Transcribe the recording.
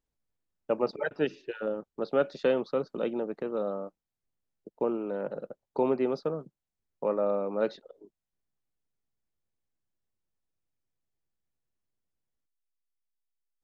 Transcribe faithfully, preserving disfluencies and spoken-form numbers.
طب ما سمعتش ما سمعتش اي مسلسل اجنبي كده يكون آه، كوميدي مثلا، ولا مالكش؟